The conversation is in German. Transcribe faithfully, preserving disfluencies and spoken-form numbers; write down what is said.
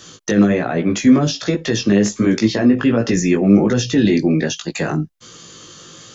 Der neue Eigentümer strebte schnellstmöglich eine Privatisierung oder Stilllegung der Strecke an.